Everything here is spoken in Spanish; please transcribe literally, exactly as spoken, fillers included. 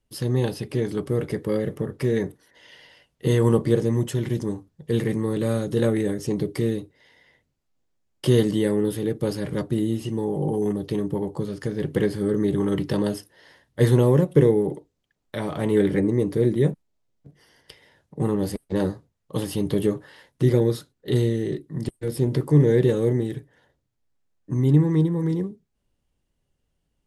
Se me hace que es lo peor que puede haber porque eh, uno pierde mucho el ritmo, el ritmo de la, de la vida. Siento que, que el día a uno se le pasa rapidísimo o uno tiene un poco cosas que hacer, pero eso de dormir una horita más es una hora, pero a, a nivel rendimiento del día uno no hace nada. O sea, siento yo. Digamos, eh, yo siento que uno debería dormir mínimo, mínimo, mínimo.